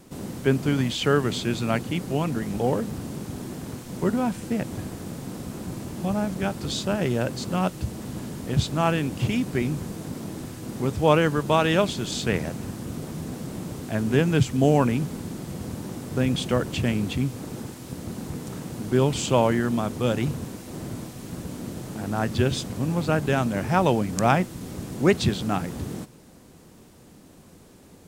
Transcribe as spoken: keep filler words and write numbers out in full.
been through these services, and I keep wondering, Lord, where do I fit? What I've got to say, uh, it's not, it's not in keeping with what everybody else has said. And then this morning, things start changing. Bill Sawyer, my buddy, and I just, when was I down there? Halloween, right? Witches' night.